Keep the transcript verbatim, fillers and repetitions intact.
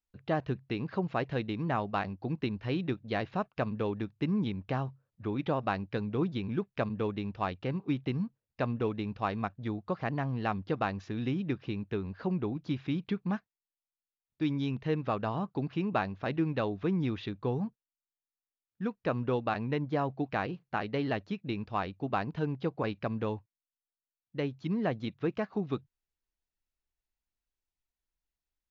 Ra thực tiễn không phải thời điểm nào bạn cũng tìm thấy được giải pháp cầm đồ được tín nhiệm cao, rủi ro bạn cần đối diện lúc cầm đồ điện thoại kém uy tín. Cầm đồ điện thoại mặc dù có khả năng làm cho bạn xử lý được hiện tượng không đủ chi phí trước mắt. Tuy nhiên thêm vào đó cũng khiến bạn phải đương đầu với nhiều sự cố. Lúc cầm đồ bạn nên giao của cải, tại đây là chiếc điện thoại của bản thân cho quầy cầm đồ. Đây chính là dịp với các khu vực